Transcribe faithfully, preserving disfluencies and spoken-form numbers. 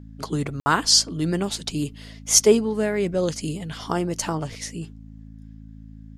include mass, luminosity, stable variability, and high metallicity.